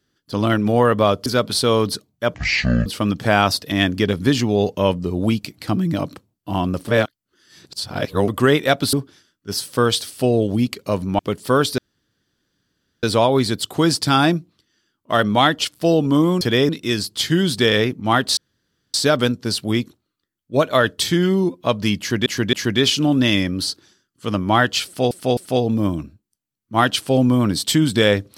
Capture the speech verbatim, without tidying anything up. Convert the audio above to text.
To learn more about these episodes, episodes from the past, and get a visual of the week coming up on the fair. It's a great episode this first full week of March. But first, as always, it's quiz time. Our March full moon today is Tuesday, March seventh this week. What are two of the tradi- tradi- traditional names for the March full full full moon? March full moon is Tuesday.